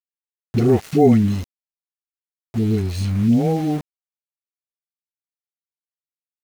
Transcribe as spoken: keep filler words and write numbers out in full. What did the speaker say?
Дрофоні були знову